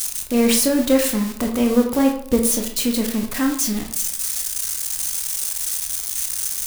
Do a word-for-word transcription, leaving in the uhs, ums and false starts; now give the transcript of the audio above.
They are so different that they look like bits of two different continents.